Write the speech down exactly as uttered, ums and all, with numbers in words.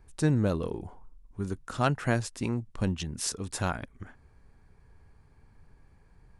and mellow with the contrasting pungence of time.